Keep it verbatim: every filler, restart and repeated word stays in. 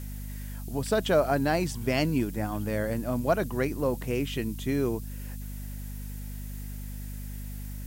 Well, such a, a nice venue down there, and um, what a great location, too.